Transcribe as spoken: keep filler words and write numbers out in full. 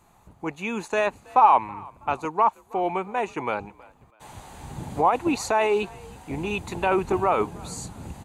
would use their thumb as a rough form of measurement. Why do we say you need to know the ropes?